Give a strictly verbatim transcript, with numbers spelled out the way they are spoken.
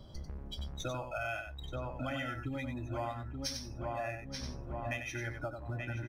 So, uh, so when you're doing this wrong, doing this wrong, make sure you've got equipment